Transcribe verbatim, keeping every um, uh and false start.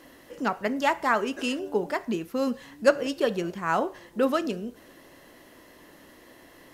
Ngọc đánh giá cao ý kiến của các địa phương góp ý cho dự thảo đối với những